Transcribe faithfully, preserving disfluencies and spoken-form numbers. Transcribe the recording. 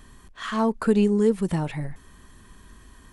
How could he live without her?